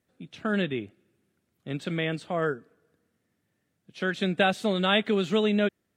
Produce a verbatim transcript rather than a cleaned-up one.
eternity into man's heart. The church in Thessalonica was really no